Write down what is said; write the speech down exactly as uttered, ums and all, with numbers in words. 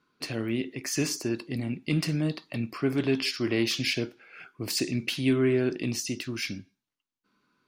Terry existed in an intimate and privileged relationship with the imperial institution.